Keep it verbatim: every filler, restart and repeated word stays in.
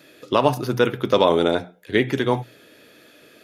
Lavastuse terviku tabamine ja kõikide komp-